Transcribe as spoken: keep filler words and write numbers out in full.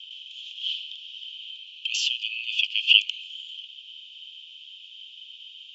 Особенно нафиг Афина.